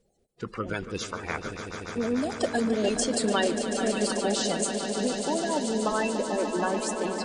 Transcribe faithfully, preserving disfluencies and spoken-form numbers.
to prevent this from happening? Not unrelated to my previous questions, we all have mind or life states